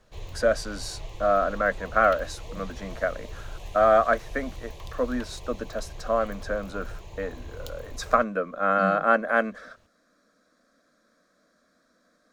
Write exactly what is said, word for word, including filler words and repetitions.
successes, uh, An American in Paris, another Gene Kelly. Uh, I think it probably has stood the test of time in terms of it, uh, its fandom uh, mm. and and